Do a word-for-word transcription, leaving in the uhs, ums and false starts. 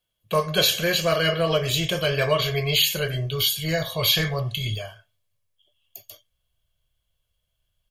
Poc després va rebre la visita del llavors ministre d'Indústria José Montilla.